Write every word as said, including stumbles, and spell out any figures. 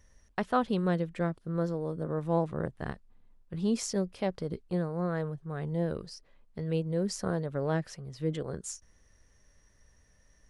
I thought he might have dropped the muzzle of the revolver at that, but he still kept it in a line with my nose and made no sign of relaxing his vigilance.